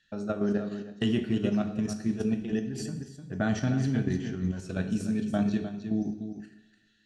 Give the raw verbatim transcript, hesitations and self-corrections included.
Biraz daha böyle Ege kıyılarına, Akdeniz kıyılarına gelebilirsin. E ben şu an İzmir'de yaşıyorum mesela. İzmir bence bu